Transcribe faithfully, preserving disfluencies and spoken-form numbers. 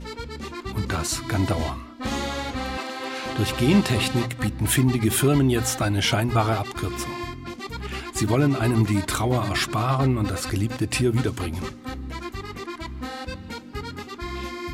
Und das kann dauern. Durch Gentechnik bieten findige Firmen jetzt eine scheinbare Abkürzung. Sie wollen einem die Trauer ersparen und das geliebte Tier wiederbringen.